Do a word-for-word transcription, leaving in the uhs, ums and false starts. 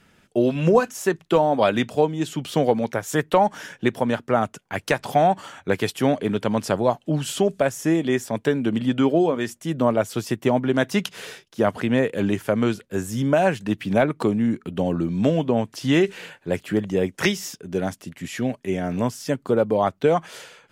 Au mois de septembre, les premiers soupçons remontent à sept ans, les premières plaintes à quatre ans. La question est notamment de savoir où sont passés les centaines de milliers d'euros investis dans la société emblématique qui imprimait les fameuses images d'Épinal connues dans le monde entier. L'actuelle directrice de l'institution est un ancien collaborateur.